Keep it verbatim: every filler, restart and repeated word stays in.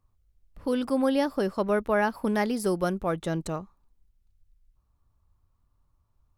ফুলকুমলীয়া শৈশৱৰ পৰা সোণালী যৌৱন পৰ্যন্ত